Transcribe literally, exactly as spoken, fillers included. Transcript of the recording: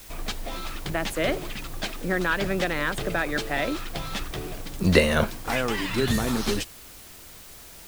That's it? You're not even gonna ask about your pay? Damn. I already did my negotiation.